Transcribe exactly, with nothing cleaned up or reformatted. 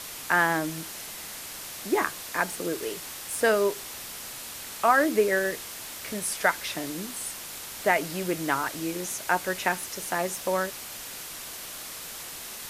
Um, yeah, absolutely. So are there constructions that you would not use upper chest to size for?